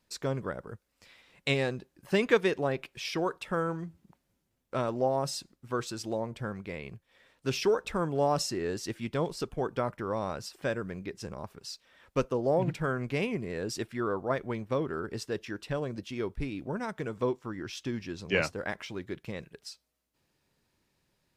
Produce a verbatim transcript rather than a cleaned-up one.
Scun Grabber. And think of it like short-term uh, loss versus long-term gain. The short-term loss is if you don't support Doctor Oz, Fetterman gets in office. But the long-term gain is, if you're a right-wing voter, is that you're telling the G O P, we're not going to vote for your stooges unless yeah. they're actually good candidates.